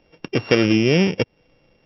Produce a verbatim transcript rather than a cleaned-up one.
إسرائيليين